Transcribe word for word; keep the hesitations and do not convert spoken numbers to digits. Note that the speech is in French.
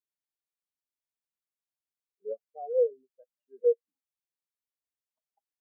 Leur parole ne s'assurait plus.